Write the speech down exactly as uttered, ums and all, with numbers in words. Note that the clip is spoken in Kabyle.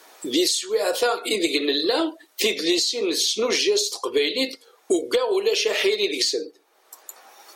Di teswiɛt-a ideg nella, tidlisin n tesnujya s teqbaylit ugaɣ ulac aḥiri deg-sent.